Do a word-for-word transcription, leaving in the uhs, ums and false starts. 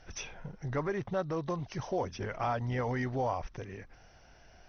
Говорить надо о Дон Кихоте, а не о его авторе.